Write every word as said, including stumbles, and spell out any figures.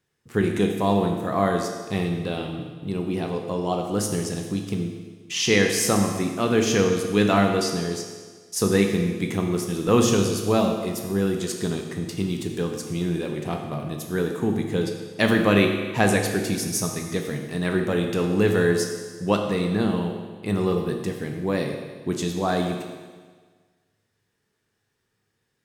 pretty good following for ours, and um, you know, we have a, a lot of listeners, and if we can share some of the other shows with our listeners so they can become listeners of those shows as well, it's really just going to continue to build this community that we talk about. And it's really cool because everybody has expertise in something different, and everybody delivers what they know in a little bit different way, which is why you